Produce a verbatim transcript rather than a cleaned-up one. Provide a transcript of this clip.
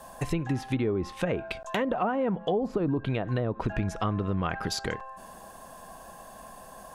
I think this video is fake, and I am also looking at nail clippings under the microscope.